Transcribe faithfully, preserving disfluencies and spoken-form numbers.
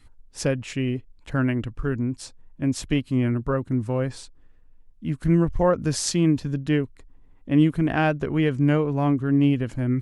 said she, turning to Prudence, and speaking in a broken voice. "You can report this scene to the Duke, and you can add that we have no longer need of him.